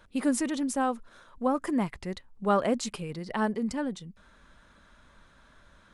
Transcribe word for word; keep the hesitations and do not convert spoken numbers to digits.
He considered himself well-connected, well-educated, and intelligent.